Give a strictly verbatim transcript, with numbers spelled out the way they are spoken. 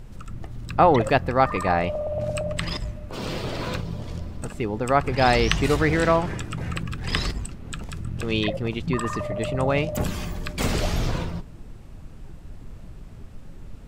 Oh, we've got the rocket guy. Let's see, will the rocket guy shoot over here at all? Can we- can we just do this the traditional way?